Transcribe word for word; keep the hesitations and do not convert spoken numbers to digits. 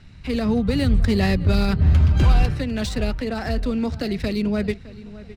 له بالانقلاب. وفي النشر قراءات مختلفة لنواب